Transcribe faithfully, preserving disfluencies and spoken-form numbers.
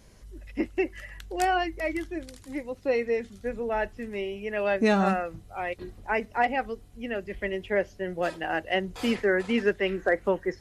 Well, I, I guess people say there's there's a lot to me. You know, I've, yeah. um, I I I have you know different interests and whatnot, and these are these are things I focus